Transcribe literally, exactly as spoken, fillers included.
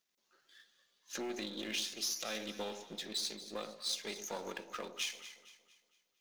Through the years, his style evolved into a simpler, straightforward approach.